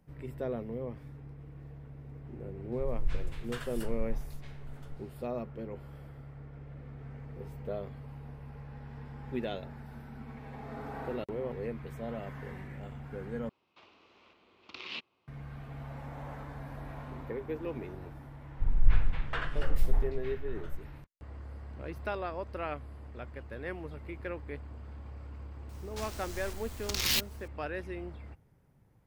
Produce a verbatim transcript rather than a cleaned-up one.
Aquí está la nueva. La nueva, pero no está nueva, es usada, pero está cuidada. Esta es la nueva. Voy a empezar a aprender a... Creo que es lo mismo. Esto tiene diferencia. Ahí está la otra, la que tenemos aquí. Creo que no va a cambiar mucho, se parecen.